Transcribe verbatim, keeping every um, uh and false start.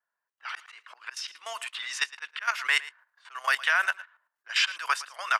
d'arrêter progressivement d'utiliser tel cache, mais selon Icahn, la chaîne de restaurants n'a